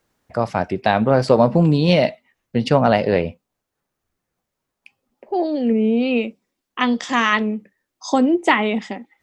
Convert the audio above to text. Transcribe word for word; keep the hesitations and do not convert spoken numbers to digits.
ก็ฝากติดตามด้วยส่วนวันพรุ่งนี้เป็นช่วงอะไรเอ่ยพรุ่งนี้อังคารค้นใจค่ะ